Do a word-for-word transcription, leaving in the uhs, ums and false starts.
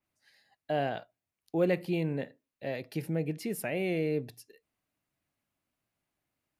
آآ ولكن آآ كيف ما قلتِ صعيب ت